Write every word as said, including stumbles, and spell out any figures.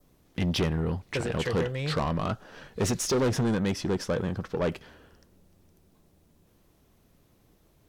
in general childhood trauma, is it still like something that makes you like slightly uncomfortable? Like